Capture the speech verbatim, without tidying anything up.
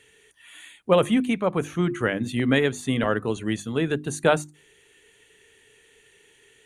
Well, if you keep up with food trends, you may have seen articles recently that discussed